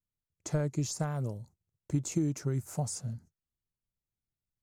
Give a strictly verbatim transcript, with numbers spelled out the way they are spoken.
Turkish saddle, pituitary fossa.